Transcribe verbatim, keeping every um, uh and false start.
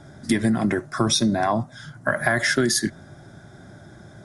given under personnel are actually